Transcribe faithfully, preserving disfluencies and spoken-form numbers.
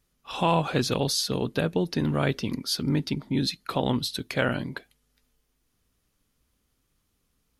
Haw has also dabbled in writing, submitting music columns to Kerrang!